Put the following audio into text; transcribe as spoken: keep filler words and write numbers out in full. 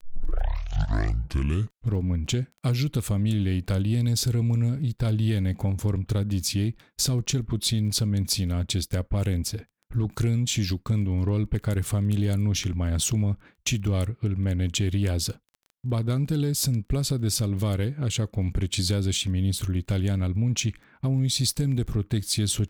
Curantele românce ajută familiile italiene să rămână italiene conform tradiției sau cel puțin să mențină aceste aparențe, lucrând și jucând un rol pe care familia nu și-l mai asumă, ci doar îl manageriază. Badantele sunt plasa de salvare, așa cum precizează și ministrul italian al muncii, a unui sistem de protecție socială